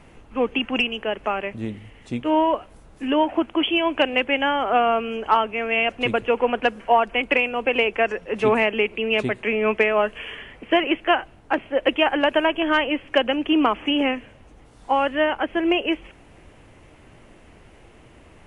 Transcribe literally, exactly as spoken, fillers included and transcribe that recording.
रोटी पूरी नहीं कर पा रहे जी, जी। तो लोग खुदकुशियों करने पे ना आ गए हुए हैं अपने बच्चों को, मतलब औरतें ट्रेनों पे लेकर जो है लेटी हुई है पटरियों पे। और सर इसका अस, क्या अल्लाह ताला के यहाँ इस कदम की माफी है? और असल में इस